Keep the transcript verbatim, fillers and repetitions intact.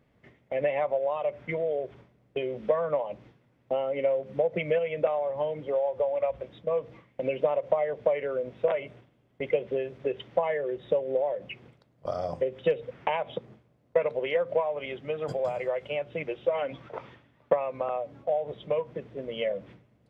and they have a lot of fuel to burn on. Uh, you know, multi-million dollar homes are all going up in smoke, and there's not a firefighter in sight because the, this fire is so large. Wow. It's just absolutely incredible. The air quality is miserable out here. I can't see the sun from uh, all the smoke that's in the air.